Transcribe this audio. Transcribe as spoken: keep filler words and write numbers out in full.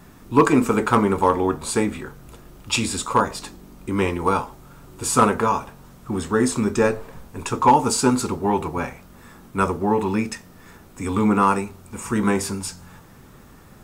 looking for the coming of our Lord and Savior, Jesus Christ, Emmanuel, the Son of God, who was raised from the dead and took all the sins of the world away. Now the world elite, the Illuminati, the Freemasons,